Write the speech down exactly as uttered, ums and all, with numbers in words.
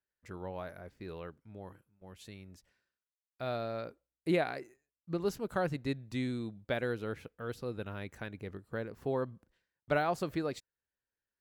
role, I, I feel, or more more scenes. Uh, yeah, I, Melissa McCarthy did do better as Ur- Ursula than I kind of gave her credit for, but I also feel like